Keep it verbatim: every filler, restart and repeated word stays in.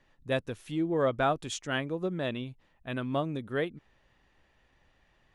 that the few were about to strangle the many, and among the great